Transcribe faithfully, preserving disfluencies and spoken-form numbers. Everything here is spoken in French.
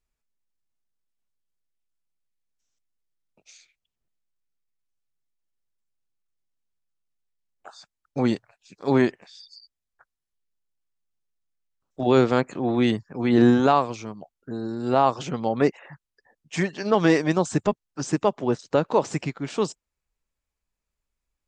Oui, oui, pourrait vaincre, oui, oui, largement, largement. Mais tu, tu- non, mais, mais non, c'est pas, c'est pas pour être d'accord, c'est quelque chose